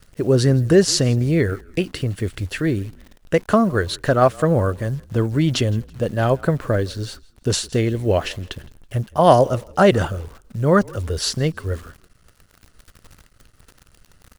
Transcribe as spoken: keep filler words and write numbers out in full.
It was in this same year, eighteen fifty-three, that Congress cut off from Oregon the region that now comprises the state of Washington and all of Idaho north of the Snake River.